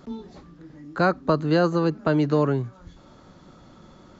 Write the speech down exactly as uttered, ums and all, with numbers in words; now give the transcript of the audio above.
как подвязывать помидоры